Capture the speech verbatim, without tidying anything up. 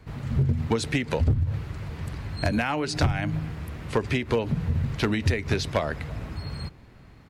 was people. And now it's time for people to retake this park.